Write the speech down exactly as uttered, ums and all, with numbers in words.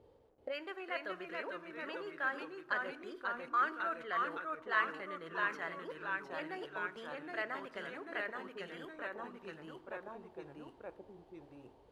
రెండు వేల తొమ్మిదిలో మినికాయ్ అగట్టి ఆన్ రోడ్లలో ప్లాంట్లను నిర్మించాలని ఎన్ఐఓటీ ప్రణాళికలను ప్రణాళికలను ప్రణాళికలను ప్రణాళికలను ప్రకటించింది.